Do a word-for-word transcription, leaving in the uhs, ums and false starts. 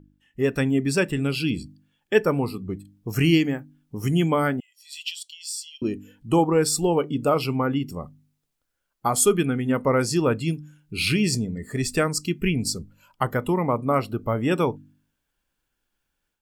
И это не обязательно жизнь. Это может быть время, внимание, физические силы, доброе слово и даже молитва. Особенно меня поразил один жизненный христианский принцип, о котором однажды поведал